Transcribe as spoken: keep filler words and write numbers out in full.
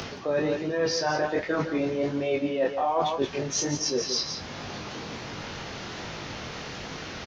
But ignore side of the companion may be at odds with consensus.